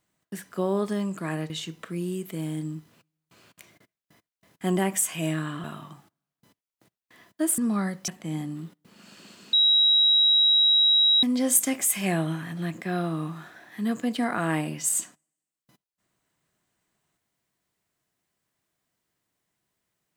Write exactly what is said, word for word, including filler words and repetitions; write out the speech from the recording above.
with golden gratitude as you breathe in and exhale. Listen more deep in and just exhale and let go and open your eyes.